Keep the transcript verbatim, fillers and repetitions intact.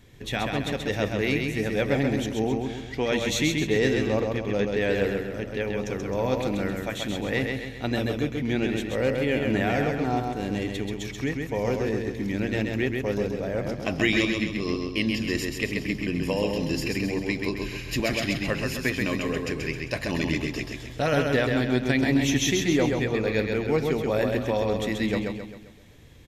The championship, they have leagues, they have everything that's gold. So as you see today, there's a lot of people out there that are out there with their rods and they're fishing away, and they have a good community spirit here, and they are looking after the nature, which is great for the, the community and great for the environment. And bringing people into this, getting people involved in this, getting more people to actually participate in outdoor activity, that can only be a good thing. That is definitely a good thing, and you should see the young people, like, it's worth your while to call and see the young people.